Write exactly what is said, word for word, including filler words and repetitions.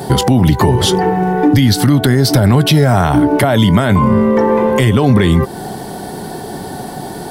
Los públicos. Disfrute esta noche a Calimán, el hombre